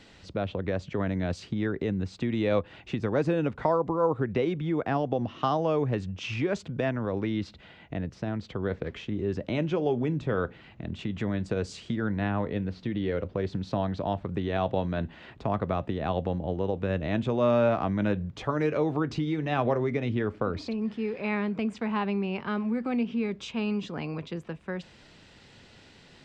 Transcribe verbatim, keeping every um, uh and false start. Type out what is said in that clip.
Special guest joining us here in the studio. She's a resident of Carrboro. Her debut album, Hollow, has just been released, and it sounds terrific. She is Angela Winter, and she joins us here now in the studio to play some songs off of the album and talk about the album a little bit. Angela, I'm going to turn it over to you now. What are we going to hear first? Thank you, Aaron. Thanks for having me. Um, we're going to hear Changeling, which is the first